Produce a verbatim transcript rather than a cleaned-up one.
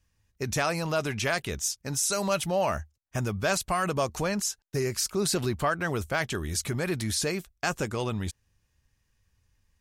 Italian leather jackets, and so much more. And the best part about Quince, they exclusively partner with factories committed to safe, ethical, and responsible.